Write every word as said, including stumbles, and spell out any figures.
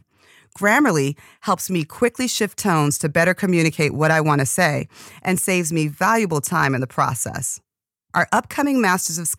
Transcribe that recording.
Grammarly helps me quickly shift tones to better communicate what I want to say and saves me valuable time in the process. Our upcoming Masters of